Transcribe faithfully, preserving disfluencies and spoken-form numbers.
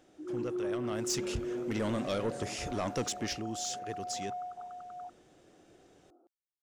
hundertdreiundneunzig Millionen Euro durch Landtagsbeschluss reduziert.